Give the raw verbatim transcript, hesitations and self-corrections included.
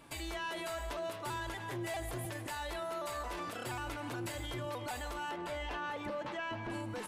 तो भारत देश सजायो राम मंदिरियो बनवा के अयोध्या खूब